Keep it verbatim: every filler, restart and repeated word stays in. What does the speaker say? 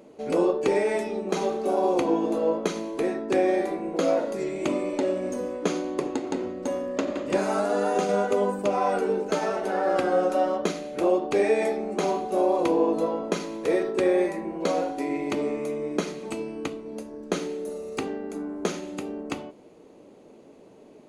Lo tengo todo, te tengo a ti. Ya no falta nada, lo tengo todo, te tengo a ti.